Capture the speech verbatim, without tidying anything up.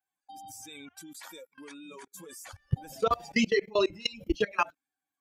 Same two-step with a low twist. What's up? It's D J Pauly D. You're checking out